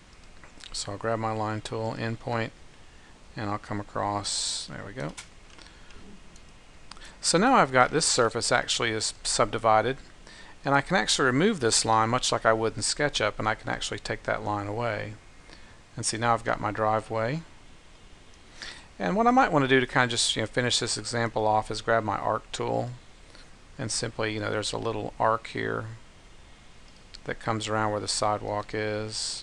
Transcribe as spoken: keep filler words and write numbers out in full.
So I'll grab my line tool endpoint and I'll come across, there we go. So now I've got this surface actually is subdivided, and I can actually remove this line much like I would in SketchUp, and I can actually take that line away. And see, now I've got my driveway. And what I might want to do to kind of just you know finish this example off is grab my arc tool and simply, you know, there's a little arc here that comes around where the sidewalk is.